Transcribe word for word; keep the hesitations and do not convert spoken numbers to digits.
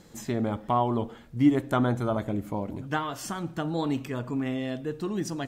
insieme a Paolo direttamente dalla California. Da Santa Monica, come ha detto lui, insomma,